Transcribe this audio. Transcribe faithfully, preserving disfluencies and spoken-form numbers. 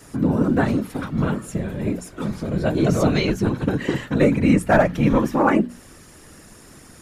Dona da Informácia, é isso, professora? Já isso mesmo. Alegria estar aqui. Vamos falar em